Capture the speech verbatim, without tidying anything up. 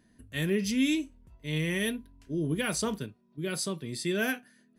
energy, and oh, we got something. We got something. You see that?